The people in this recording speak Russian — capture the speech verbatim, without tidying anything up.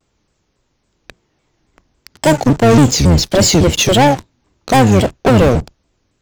Как упоительны, спросили вчера, кавер Орел.